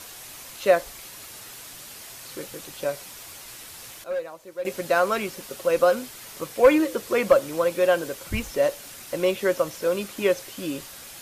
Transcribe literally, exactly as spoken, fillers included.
Check. Just wait for it to check. Alright, I'll say ready for download. You just hit the play button. Before you hit the play button, you want to go down to the preset and make sure it's on Sony P S P.